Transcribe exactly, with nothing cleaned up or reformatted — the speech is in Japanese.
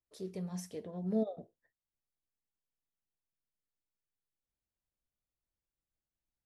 聞いてますけども、